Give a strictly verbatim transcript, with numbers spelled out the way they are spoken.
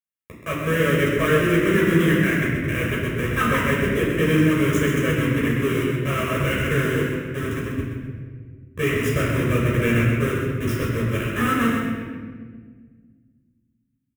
Up there, like as far as like, when you're doing your packaging and different things, like, I think it, it is one of those things that you can include. Uh, I'm not sure there was anything special about the banana for the script of that.